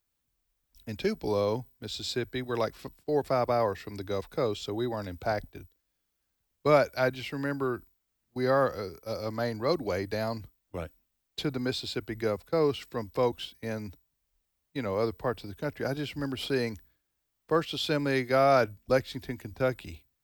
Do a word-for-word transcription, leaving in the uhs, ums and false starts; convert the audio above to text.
In Tupelo, Mississippi, we're like f- four or five hours from the Gulf Coast, so we weren't impacted. But I just remember we are a, a main roadway down right. to the Mississippi Gulf Coast from folks in, you know, other parts of the country. I just remember seeing First Assembly of God, Lexington, Kentucky,